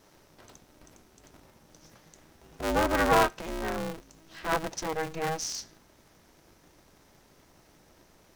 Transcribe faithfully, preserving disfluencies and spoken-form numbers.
Another rock in their habitat, I guess.